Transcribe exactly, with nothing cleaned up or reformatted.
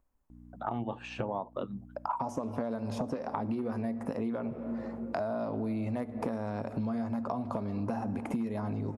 من انظف الشواطئ الم- حصل فعلا شاطئ عجيبة هناك تقريبا. آه وهناك آه المياه هناك أنقى من دهب بكتير يعني.